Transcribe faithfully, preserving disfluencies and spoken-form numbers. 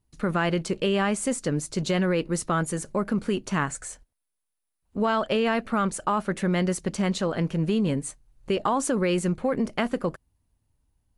provided to A I systems to generate responses or complete tasks. While A I prompts offer tremendous potential and convenience, they also raise important ethical